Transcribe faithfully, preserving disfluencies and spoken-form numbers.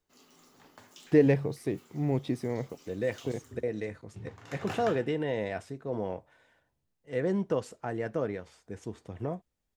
De lejos, sí, muchísimo mejor. De Sí. lejos, de lejos. He he escuchado que tiene así como eventos aleatorios de sustos, ¿no?